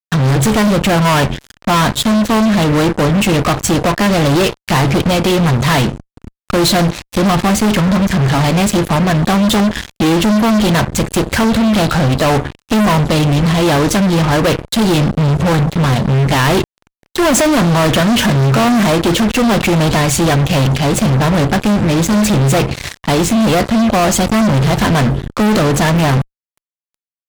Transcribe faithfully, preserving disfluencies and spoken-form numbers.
朋友之間嘅障礙，話雙方係會本住各自國家嘅利益解決呢啲問題。據信，小馬科斯總統尋求喺呢次訪問當中與中方建立直接溝通嘅渠道，希望避免喺有爭議海域出現誤判同埋誤解。中國新任外長秦剛喺結束中國駐美大使任期啟程返回北京履新前夕，喺星期一通過社交媒體發文，高度讚揚